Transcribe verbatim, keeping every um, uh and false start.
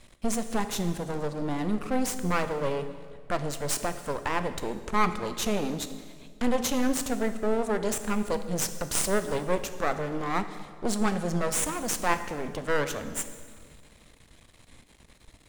His affection for the little man increased mightily, but his respectful attitude promptly changed, and a chance to reprove or discomfit his absurdly rich brother-in-law was one of his most satisfactory diversions.